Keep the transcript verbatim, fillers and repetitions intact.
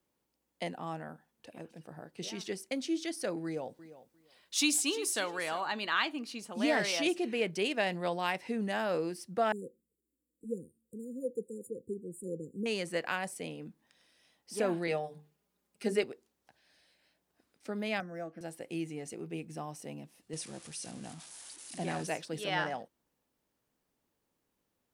an honor to yes. open for her because yeah. she's just, and she's just so real. real. She seems she so seems real. So, I mean, I think she's hilarious. Yeah, she could be a diva in real life. Who knows? But yeah, and I hope that that's what people say about me, is that I seem so yeah. real. Because it, for me, I'm real because that's the easiest. It would be exhausting if this were a persona and yes. I was actually someone yeah. else.